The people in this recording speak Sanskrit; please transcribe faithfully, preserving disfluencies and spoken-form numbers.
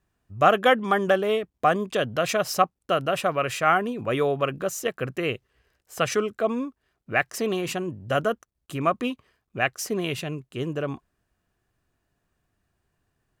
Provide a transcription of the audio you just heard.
बर्गढ् मण्डले पञ्चदश सप्तदश वर्षाणि वयोवर्गस्य कृते सशुल्कं व्याक्सिनेषन् ददत् किमपि व्याक्सिनेषन् केन्द्रम्